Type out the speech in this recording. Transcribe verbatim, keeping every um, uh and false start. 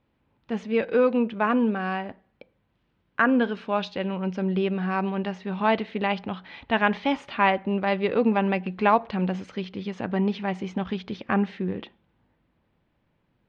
dass wir irgendwann mal andere Vorstellungen in unserem Leben haben und dass wir heute vielleicht noch daran festhalten, weil wir irgendwann mal geglaubt haben, dass es richtig ist, aber nicht, weil es sich noch richtig anfühlt.